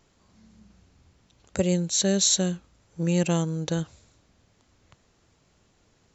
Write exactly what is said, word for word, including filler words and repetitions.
принцесса миранда